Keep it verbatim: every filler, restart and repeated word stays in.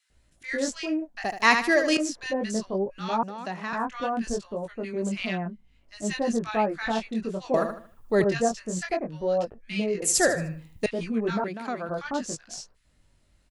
fiercely but accurately sped missile knocked the half-drawn pistol from Newman's hand and sent his body crashing to the floor, where Dustin's second bullet made it certain that he would not recover consciousness.